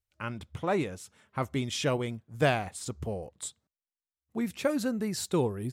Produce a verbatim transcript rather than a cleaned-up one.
and players have been showing their support. We've chosen these stories